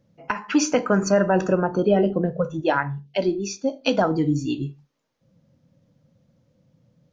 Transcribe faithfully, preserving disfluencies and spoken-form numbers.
Acquista e conserva altro materiale come quotidiani, riviste ed audiovisivi.